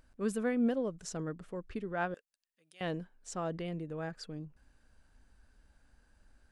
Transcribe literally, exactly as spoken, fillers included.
It was the very middle of the summer before Peter Rabbit again saw Dandy the Waxwing.